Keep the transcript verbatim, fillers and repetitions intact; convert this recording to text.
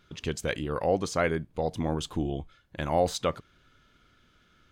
kits that year all decided Baltimore was cool and all stuck